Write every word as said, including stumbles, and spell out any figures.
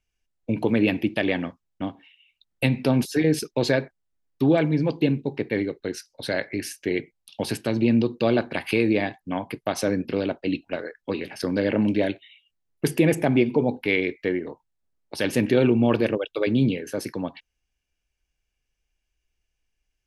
un comediante italiano, ¿no? Entonces, o sea, tú al mismo tiempo que te digo, pues, o sea, este, o sea, estás viendo toda la tragedia, ¿no? Que pasa dentro de la película de, oye, la Segunda Guerra Mundial, pues tienes también como que, te digo, o sea, el sentido del humor de Roberto Benigni, así como,